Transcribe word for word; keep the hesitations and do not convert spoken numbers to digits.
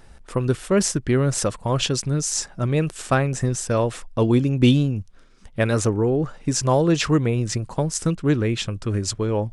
From the first appearance of consciousness, a man finds himself a willing being, and as a rule, his knowledge remains in constant relation to his will.